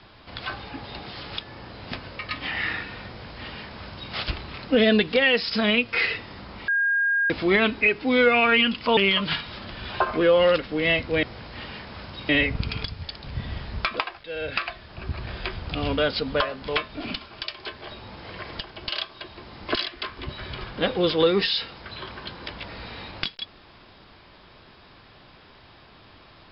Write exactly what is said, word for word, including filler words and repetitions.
And the gas tank, if we're in, if we are in full in, we are. If we ain't, we ain't. But uh, oh, that's a bad bolt. That was loose.